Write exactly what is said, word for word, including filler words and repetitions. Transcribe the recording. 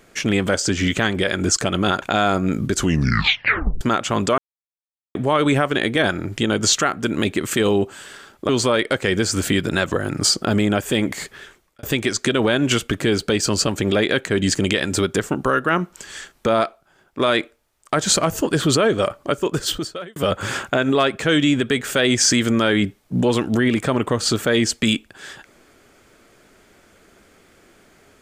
investors you can get in this kind of match. Um, between match on Dynamite, why are we having it again? You know, the strap didn't make it feel. It was like, okay, this is the feud that never ends. I mean, I think, I think it's going to end just because based on something later, Cody's going to get into a different program. But like, I just, I thought this was over. I thought this was over. And like Cody, the big face, even though he wasn't really coming across as a face, beat